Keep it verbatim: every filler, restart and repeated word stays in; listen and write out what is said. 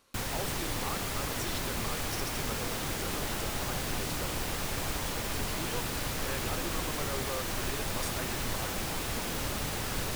Auf dem Markt an sich, der Markt ist das Thema der Rendite. Der Markt wird dann früher. Äh, gerade eben haben wir mal darüber geredet, was eigentlich im Markt